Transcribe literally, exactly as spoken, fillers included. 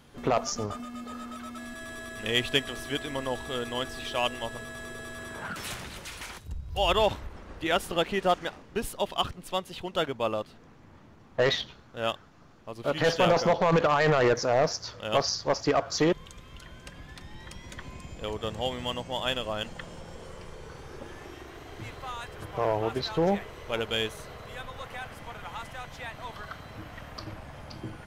platzen. Nee, ich denke, das wird immer noch äh, neunzig Schaden machen. Oh doch! Die erste Rakete hat mir bis auf achtundzwanzig runtergeballert. Echt? Ja. Also viel testen wir das nochmal mit einer jetzt erst, ja. was, was die abzieht. Ja, dann hauen wir mal nochmal eine rein. Oh, wo bist du? Bei der Base.